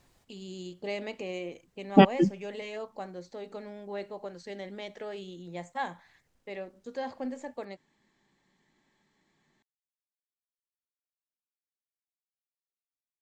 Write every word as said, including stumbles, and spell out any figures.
Y créeme que, que no hago eso. Yo leo cuando estoy con un hueco, cuando estoy en el metro y, y ya está. Pero tú te das cuenta de esa conexión.